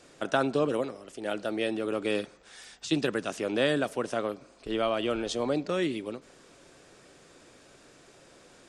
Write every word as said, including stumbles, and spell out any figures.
Tanto, pero bueno, al final también yo creo que es interpretación de él, la fuerza que llevaba John en ese momento y bueno.